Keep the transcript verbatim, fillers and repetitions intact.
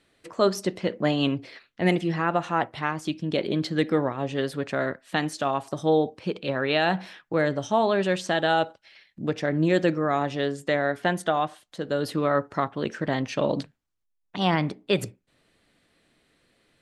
close to pit lane. And then if you have a hot pass, you can get into the garages, which are fenced off, the whole pit area where the haulers are set up, which are near the garages. They're fenced off to those who are properly credentialed. And it's